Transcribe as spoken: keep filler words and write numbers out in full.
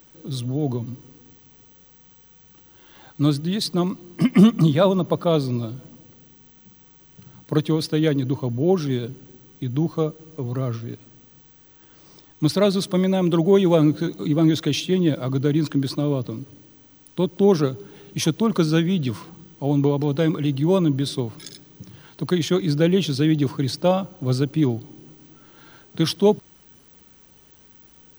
с Богом. Но здесь нам явно показано противостояние Духа Божия и Духа Вражия. Мы сразу вспоминаем другое евангельское чтение о Гадаринском бесноватом. Тот тоже, еще только завидев, а он был обладаем легионом бесов, только еще издалече завидев Христа, возопил: «Ты что,